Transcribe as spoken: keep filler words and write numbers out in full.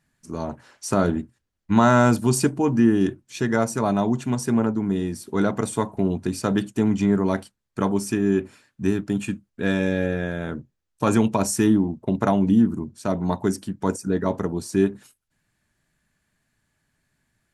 lá, sabe? Mas você poder chegar, sei lá, na última semana do mês, olhar para sua conta e saber que tem um dinheiro lá que para você, de repente, é, fazer um passeio, comprar um livro, sabe? Uma coisa que pode ser legal para você.